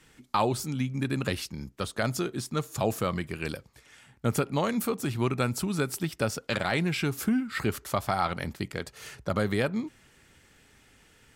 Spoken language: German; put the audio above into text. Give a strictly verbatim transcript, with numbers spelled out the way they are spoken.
außenliegende den rechten. Das Ganze ist eine V-förmige Rille. neunzehnhundertneunundvierzig wurde dann zusätzlich das Rheinische Füllschriftverfahren entwickelt. Dabei werden